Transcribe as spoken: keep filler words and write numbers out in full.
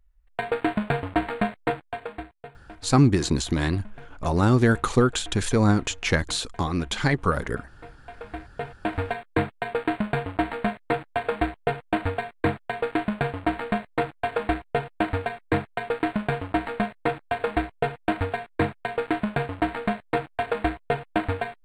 Some businessmen allow their clerks to fill out checks on the typewriter.